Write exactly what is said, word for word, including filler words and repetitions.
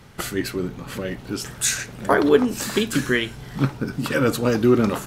face with it in a fight. Just probably wouldn't be too pretty. Yeah, that's why I do it in a